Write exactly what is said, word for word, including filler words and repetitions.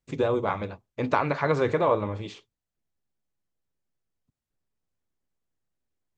مفيده قوي بعملها. انت عندك حاجه زي كده ولا مفيش؟